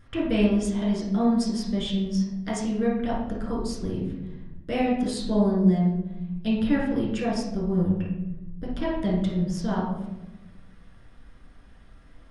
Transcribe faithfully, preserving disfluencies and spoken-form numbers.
Doctor Bayliss had his own suspicions as he ripped up the coat sleeve, bared the swollen limb, and carefully dressed the wound, but kept them to himself.